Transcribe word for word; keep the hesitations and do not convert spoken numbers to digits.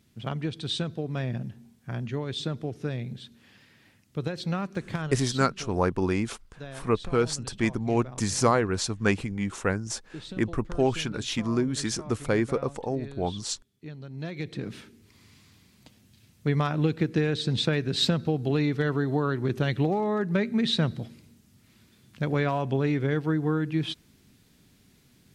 I'm just a simple man. I enjoy simple things. But that's not the kind of It is natural, I believe, for a person to be the more desirous of making new friends in proportion as she loses the favour of old ones. In the negative, we might look at this and say the simple believe every word. We think, Lord, make me simple. That way I'll believe every word you say.